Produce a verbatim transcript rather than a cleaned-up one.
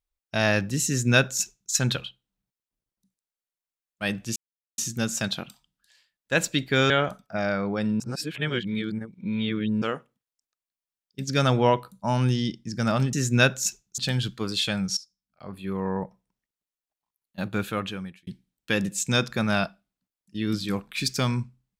uh, this is not centered, right? This, this is not centered. That's because uh, when it's gonna work only, it's gonna only, it is not change the positions of your uh, buffer geometry, but it's not gonna use your custom